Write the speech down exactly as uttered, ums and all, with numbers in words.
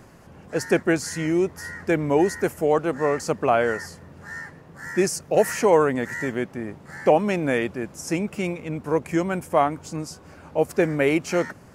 as they pursued the most affordable suppliers. This offshoring activity dominated thinking in procurement functions of the major